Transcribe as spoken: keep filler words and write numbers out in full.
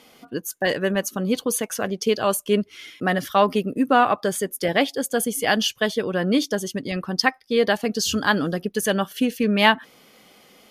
Jetzt bei, wenn wir jetzt von Heterosexualität ausgehen, meine Frau gegenüber, ob das jetzt der Recht ist, dass ich sie anspreche oder nicht, dass ich mit ihr in Kontakt gehe, da fängt es schon an. Und da gibt es ja noch viel, viel mehr